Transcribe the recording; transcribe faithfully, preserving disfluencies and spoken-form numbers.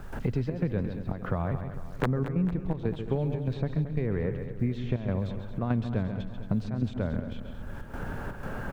It is evident, I cried, the marine deposits formed in the second period, these shales, limestones, and sandstones.